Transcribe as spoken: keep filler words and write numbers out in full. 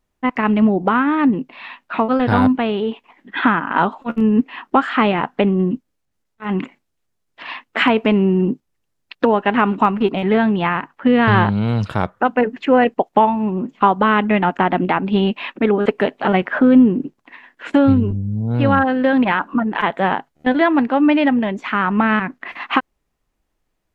ฆาตกรรมในหมู่บ้านเขาก็เลยต้องไปครับหาคนว่าใครอ่ะเป็นการใครเป็นตัวกระทำความผิดในเรื่องเนี้ยเพื่ออืมครับก็ไปช่วยปกป้องชาวบ้านด้วยเนาะตาดำๆที่ไม่รู้จะเกิดอะไรขึ้นซึ่อืงพี่ว่ามเรื่องเนี้ยมันอาจจะเนื้อเรื่องมันก็ไม่ได้ดำเนินช้ามาก